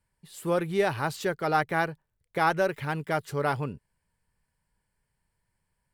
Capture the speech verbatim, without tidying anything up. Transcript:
स्वर्गीय हास्य कलाकार कादर खानका छोरा हुन्।